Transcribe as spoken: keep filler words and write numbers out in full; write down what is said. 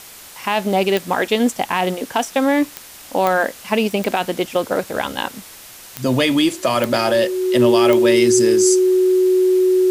have negative margins to add a new customer? Or how do you think about the digital growth around that? The way we've thought about it in a lot of ways is